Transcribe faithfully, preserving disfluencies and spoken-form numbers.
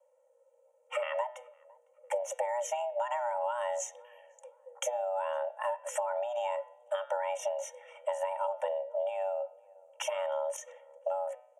habit, conspiracy, whatever it was, to uh, uh, for media operations as they opened new channels, moved